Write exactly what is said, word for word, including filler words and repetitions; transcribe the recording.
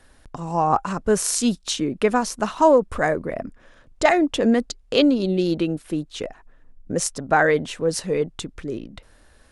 Ah, I beseech you, give us the whole programme. Don't omit any leading feature," Mister Burridge was heard to plead.